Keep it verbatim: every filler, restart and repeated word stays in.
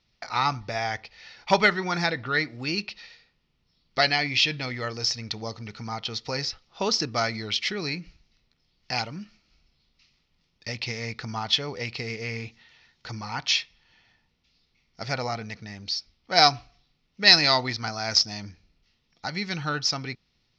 I'm back. Hope everyone had a great week. By now you should know you are listening to Welcome to Camacho's Place, hosted by yours truly, Adam, a k a. Camacho, a k a. Camach. I've had a lot of nicknames. Well, mainly always my last name. I've even heard somebody